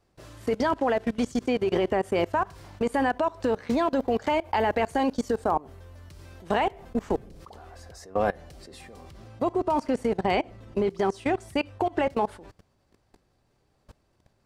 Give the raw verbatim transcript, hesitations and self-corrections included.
C'est bien pour la publicité des Greta C F A, mais ça n'apporte rien de concret à la personne qui se forme. Vrai ou faux? Ça c'est vrai, c'est sûr. Beaucoup pensent que c'est vrai, mais bien sûr, c'est complètement faux.